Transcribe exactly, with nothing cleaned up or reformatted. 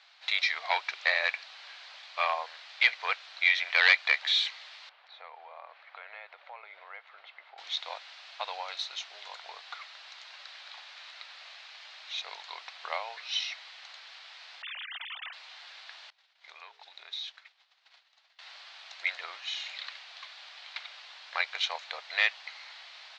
teach you how to add um, input using DirectX. So uh, we're going to add the following reference before we start, otherwise this will not work. So go to browse, your local disk, Windows, Microsoft dot net,